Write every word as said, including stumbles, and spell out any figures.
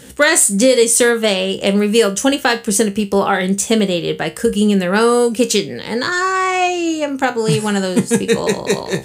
Express did a survey and revealed twenty-five percent of people are intimidated by cooking in their own kitchen. And I am probably one of those people.